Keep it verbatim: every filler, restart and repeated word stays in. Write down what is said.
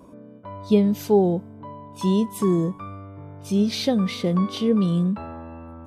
因父及子及圣神之名，